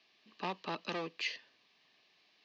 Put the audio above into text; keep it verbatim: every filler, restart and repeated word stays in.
папа роч.